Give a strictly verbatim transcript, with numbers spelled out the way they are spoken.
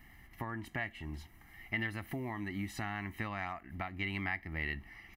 for inspections. And there's a form that you sign and fill out about getting them activated.